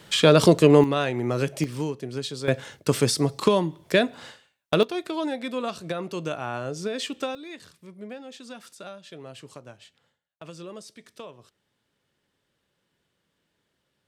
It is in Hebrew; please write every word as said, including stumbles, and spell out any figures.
שאנחנו קוראים לו מים, עם הרטיבות, עם זה שזה תופס מקום, כן? על אותו עיקרון יגידו לך גם תודעה, זה איזשהו תהליך, וממנו יש איזו הפצעה של משהו חדש. אבל זה לא מספיק טוב.